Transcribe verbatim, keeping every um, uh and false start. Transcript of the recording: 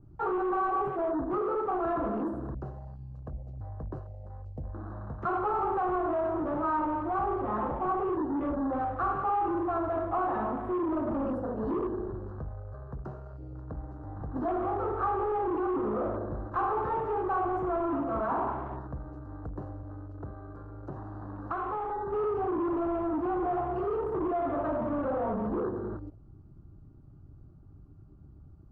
Menarik dan butuh penglaris. Apa usahanya sudah laris lancar, tapi benar-benar apa disangkat orang sehingga jadi sepi? Dan untuk Anda yang jomblo, apakah cintamu selalu ditolak? Apa mungkin yang jomblo yang jomblo ingin segera dapat jodoh lagi?